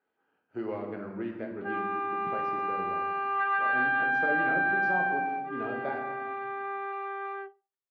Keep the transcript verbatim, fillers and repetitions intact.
who are going to read that review in places they'll love. And, and so, you know, for example, you know, that